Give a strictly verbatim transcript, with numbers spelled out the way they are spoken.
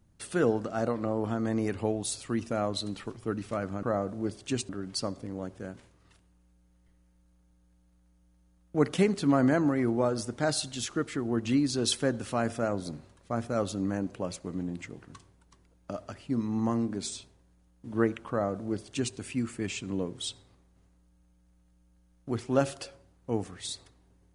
filled. I don't know how many it holds, three thousand, thirty-five hundred crowd with just something like that. What came to my memory was the passage of Scripture where Jesus fed the five thousand, five thousand men plus women and children. A, a humongous, great crowd with just a few fish and loaves, with leftovers.